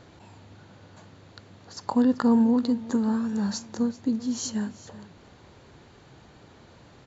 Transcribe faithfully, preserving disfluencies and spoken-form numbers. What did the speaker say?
сколько будет два на сто пятьдесят